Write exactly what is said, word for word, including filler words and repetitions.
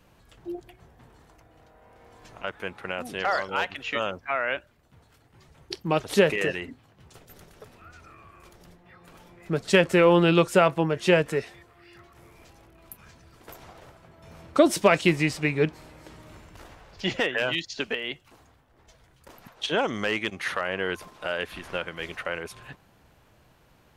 I've been pronouncing it wrong. I can shoot the turret. Machete. Machete only looks out for Machete. Cold Spy Kids used to be good. Yeah, it yeah. used to be. Do you know Megan Trainor is, uh, if you know who Megan Trainor is,